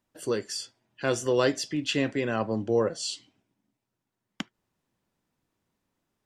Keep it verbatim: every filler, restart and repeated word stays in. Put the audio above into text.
Netflix has the Lightspeed Champion album Boris.